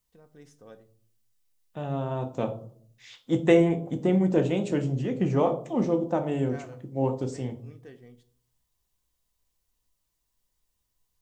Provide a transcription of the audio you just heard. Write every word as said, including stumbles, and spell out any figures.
Na Play Store. Ah, tá. E tem, e tem muita gente hoje em dia que joga ou o jogo tá meio, tipo, Cara, morto tem assim? muita gente.